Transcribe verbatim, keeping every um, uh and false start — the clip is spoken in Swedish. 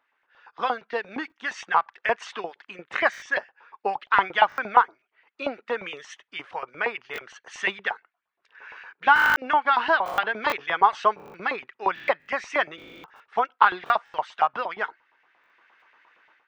rönte mycket snabbt ett stort intresse och engagemang, inte minst ifrån medlemssidan. Bland några härvade medlemmar som med och ledde sändningen från allra första början.